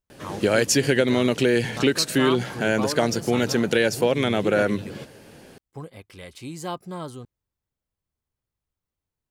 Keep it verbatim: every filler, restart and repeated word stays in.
Ja, jetzt sicher gerade mal noch ein bisschen Glücksgefühl. Das Ganze gewonnen, jetzt sind wir drei eins vorne, aber... Ähm